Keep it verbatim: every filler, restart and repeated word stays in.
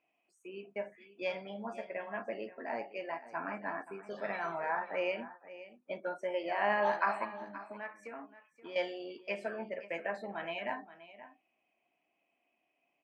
sitio, y él mismo se crea una película de que las chamas están así súper enamoradas de él, entonces ellas hacen una acción y él eso lo interpreta a su manera